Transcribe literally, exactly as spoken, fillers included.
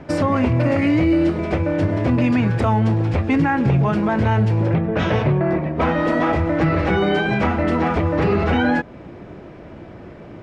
So okay, give me tongue, me nan me bun banan.